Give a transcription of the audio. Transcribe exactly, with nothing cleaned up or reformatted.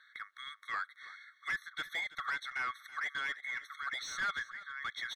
ballpark. With the defeat, the Reds are now forty-nine and forty-seven, but just